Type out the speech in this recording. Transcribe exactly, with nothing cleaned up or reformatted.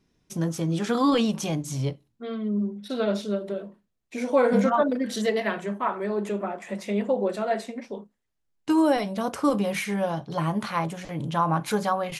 型的剪辑，就是恶意剪辑。嗯，是的，是的，对，就是或者说就专你知道，门就只剪那两句话，没有就把全前因后果交代清楚。对，你知道，特别是蓝台，就是你知道吗？浙江卫